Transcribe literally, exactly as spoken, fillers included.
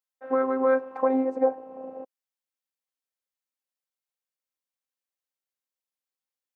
where we were twenty years ago?